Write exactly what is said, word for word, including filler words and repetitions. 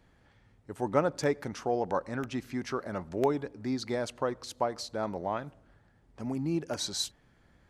If we're going to take control of our energy future and avoid these gas price spikes down the line, then we need a sustainable